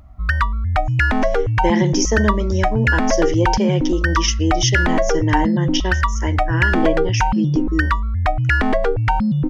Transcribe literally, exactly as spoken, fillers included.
Während dieser Nominierung absolvierte er gegen die schwedische Nationalmannschaft sein A-Länderspieldebüt.